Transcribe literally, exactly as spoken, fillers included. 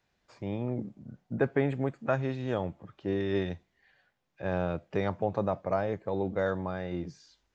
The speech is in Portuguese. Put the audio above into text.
Sim, depende muito da região, porque tem a Ponta da Praia, que é o lugar mais